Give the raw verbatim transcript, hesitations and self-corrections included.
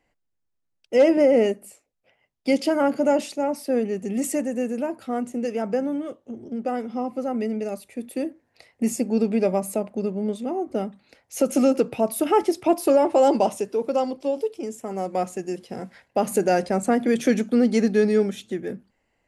Evet. Geçen arkadaşlar söyledi. Lisede dediler kantinde. Ya ben onu ben hafızam benim biraz kötü. Lise grubuyla WhatsApp grubumuz var da satılırdı patso. Herkes patsodan falan bahsetti. O kadar mutlu oldu ki insanlar bahsederken, bahsederken sanki böyle çocukluğuna geri dönüyormuş gibi.